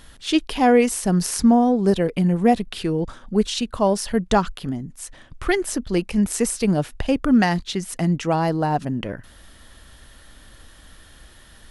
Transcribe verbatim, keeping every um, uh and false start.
She carries some small litter in a reticule which she calls her documents, principally consisting of paper matches and dry lavender.